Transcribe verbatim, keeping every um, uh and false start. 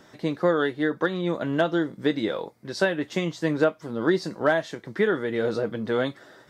King Corduroy here, bringing you another video. Decided to change things up from the recent rash of computer videos I've been doing